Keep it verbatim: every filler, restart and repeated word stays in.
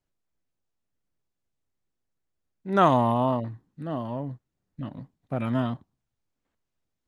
No, no, no, para nada.